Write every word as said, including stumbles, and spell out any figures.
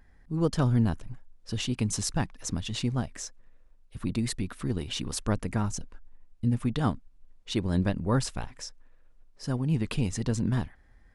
We will tell her nothing, so she can suspect as much as she likes. If we do speak freely, she will spread the gossip, and if we don't, she will invent worse facts. So in either case, it doesn't matter.